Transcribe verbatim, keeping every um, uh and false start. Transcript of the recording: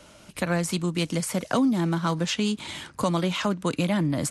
کە ڕازی بوو بێت لەسەر ئەو نامە هاوبەشەی کۆمەڵی حەوت بۆ ئێران